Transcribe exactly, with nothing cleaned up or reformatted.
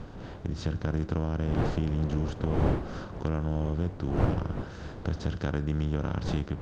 e di cercare di trovare il feeling giusto con la nuova vettura per cercare di migliorarci il più